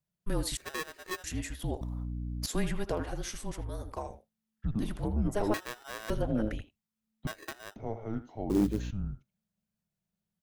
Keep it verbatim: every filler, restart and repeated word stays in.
没有继续时间去做，所以就会导致他的试错成本很高，那就不用再花更多的本币。他还考虑的是